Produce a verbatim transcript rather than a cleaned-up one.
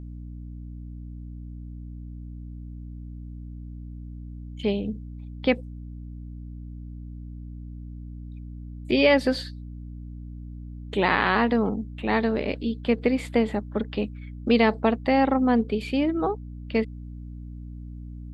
Sí, que sí, eso es claro, claro, eh, y qué tristeza, porque mira, aparte de romanticismo, que